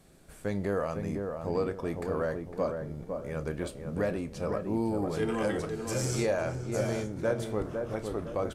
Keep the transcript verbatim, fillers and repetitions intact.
finger on finger the on politically, the politically correct, correct button. button. You know, they're just you know, they're ready to, ready like, ooh, to, and, and, and, yeah. yeah. I mean, that's what that's what bugs